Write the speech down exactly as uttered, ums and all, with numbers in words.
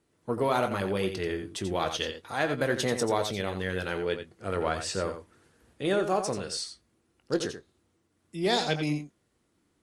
or go out of my way to to watch it. I have a better chance of watching it on there than I would otherwise. So, any other thoughts on this, Richard? Yeah, I mean,